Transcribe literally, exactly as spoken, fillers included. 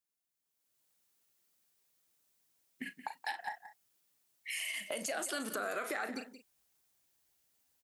انت اصلا بتعرفي عندك